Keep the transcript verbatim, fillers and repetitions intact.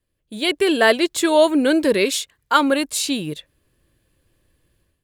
ییٚتہِ لَلہِ چوو نُندٕ ریش امرؠت شیٖر۔